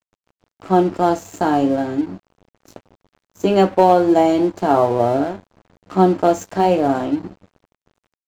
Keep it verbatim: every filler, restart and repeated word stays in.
Concourse Island, Singapore Land Tower, Concourse Skyline,